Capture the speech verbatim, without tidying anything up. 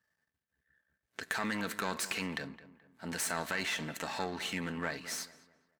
The coming of God's kingdom and the salvation of the whole human race